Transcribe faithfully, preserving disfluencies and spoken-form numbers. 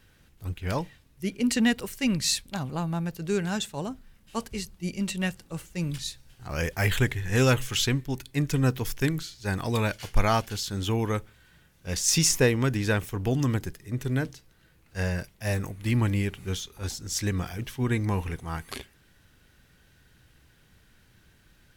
Dankjewel. The Internet of Things. Nou, laten we maar met de deur in huis vallen. Wat is the Internet of Things? Nou, eigenlijk heel erg versimpeld. Internet of Things zijn allerlei apparaten, sensoren, uh, systemen die zijn verbonden met het internet. Uh, en op die manier dus een slimme uitvoering mogelijk maken.